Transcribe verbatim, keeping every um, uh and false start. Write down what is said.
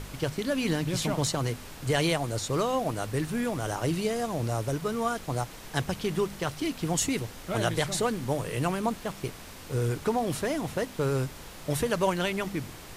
du quartier de la ville hein, qui sont concernés. Derrière, on a Solor, on a Bellevue, on a La Rivière, on a Val-Benoît, on a un paquet d'autres quartiers qui vont suivre. Ouais, on a Bergson, bon, énormément de quartiers. Euh, comment on fait en fait euh, On fait d'abord une réunion publique.